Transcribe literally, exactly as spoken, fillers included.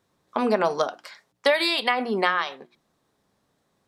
I'm gonna look. thirty-eight ninety-nine.